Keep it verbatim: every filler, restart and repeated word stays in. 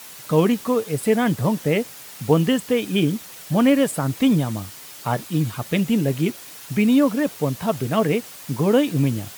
ᱠᱟᱹᱣᱰᱤ ᱠᱚ ᱮᱥᱮᱨᱟᱱ ᱰᱷᱚᱝᱛᱮ ᱵᱚᱱᱫᱮᱡ ᱛᱮ ᱤᱧ ᱢᱚᱱᱮᱨᱮ ᱥᱟᱹᱱᱛᱤᱧ ᱧᱟᱢᱟ ᱟᱨ ᱤᱧ ᱦᱟᱯᱮᱱ ᱫᱤᱱ ᱞᱟᱹᱜᱤᱫ ᱵᱤᱱᱤᱭᱳᱜ ᱨᱮ ᱯᱚᱱᱛᱷᱟ ᱵᱮᱱᱟᱣ ᱨᱮ ᱜᱚᱲᱚᱭ ᱤᱢᱟᱹᱧᱟ ᱾